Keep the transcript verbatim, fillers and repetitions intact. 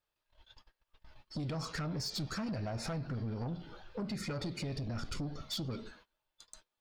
Jedoch kam es zu keinerlei Feindberührung und die Flotte kehrte nach Truk zurück.